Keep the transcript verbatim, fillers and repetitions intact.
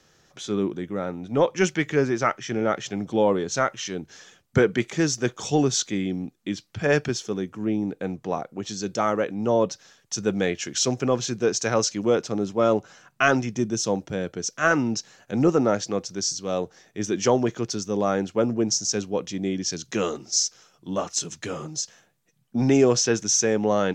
absolutely grand. Not just because it's action and action and glorious action, but because the colour scheme is purposefully green and black, which is a direct nod to The Matrix. Something obviously that Stahelski worked on as well, and he did this on purpose. And another nice nod to this as well is that John Wick utters the lines, when Winston says, "What do you need?" he says, "Guns. Lots of guns." Neo says the same line